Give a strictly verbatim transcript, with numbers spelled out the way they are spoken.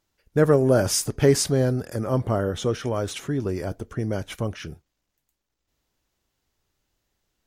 Nevertheless, the paceman and umpire socialized freely at the pre-match function.